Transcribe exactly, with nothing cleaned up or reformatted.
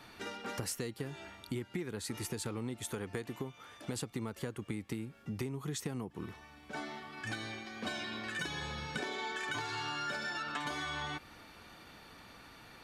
Τα στέκια, η επίδραση της Θεσσαλονίκης στο ρεμπέτικο μέσα από τη ματιά του ποιητή Ντίνου Χριστιανόπουλου.